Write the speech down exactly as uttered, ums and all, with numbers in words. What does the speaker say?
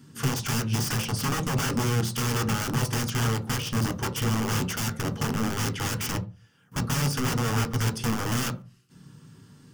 full strategy session. So we can get you started uh, just answering all the questions and put you on the right track and point you in the right direction, regardless of whether you work with our team or not.